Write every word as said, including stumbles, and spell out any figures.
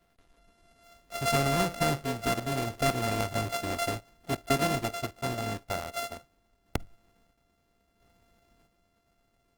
Si fanno inoltre anche il giardino interno alla francese e il terreno che circonda il palazzo.